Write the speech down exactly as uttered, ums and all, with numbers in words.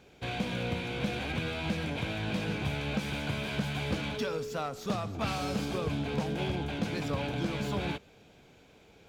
Que ça soit pas comme en haut, les ordures sont